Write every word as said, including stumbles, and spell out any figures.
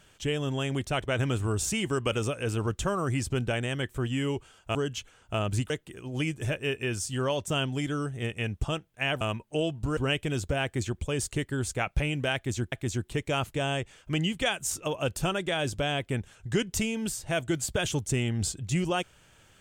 Jalen Lane, we talked about him as a receiver, but as a, as a returner, he's been dynamic for you. Average, um, Zeke lead is your all-time leader in, in punt average. Um, Old Brick Rankin is back as your place kicker. Scott Payne back as your as your kickoff guy. I mean, you've got a, a ton of guys back, and good teams have good special teams. Do you like?